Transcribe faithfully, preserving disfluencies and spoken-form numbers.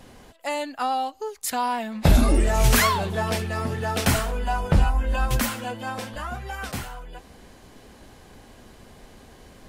And all time.